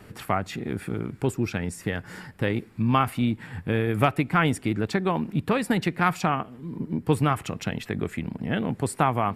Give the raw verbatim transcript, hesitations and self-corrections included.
trwać w posłuszeństwie tej mafii watykańskiej. Dlaczego? I to jest najciekawsza poznawczo część tego filmu, nie? No, postawa